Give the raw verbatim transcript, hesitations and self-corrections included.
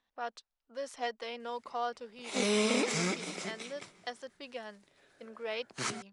But this had they no call to heed. It ended as it began, in great glee.